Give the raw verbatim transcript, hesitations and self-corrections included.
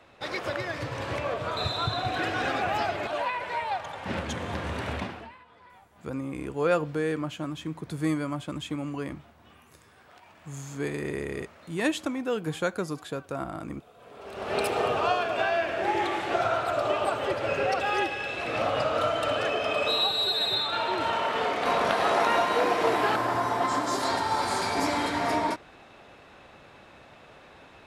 ואני רואה הרבה מה שאנשים כותבים ומה שאנשים אומרים. ויש תמיד הרגשה כזאת כשאתה...